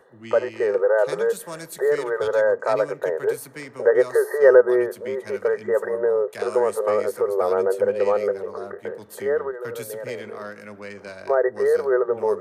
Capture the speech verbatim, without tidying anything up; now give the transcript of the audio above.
பரீட்சை எழுதுறேன் தேர்வு எழுதுற காலகட்டம் இது. இந்த ஹெச்எஸ்சி அல்லது பிஎஸ்சி பரீட்சை அப்படின்னு சுருக்கமாக சொன்னாங்க சொல்லலாம். நான் தெரிஞ்ச மாநிலங்களுக்கு தேர்வு மாதிரி தேர்வு எழுதும்போது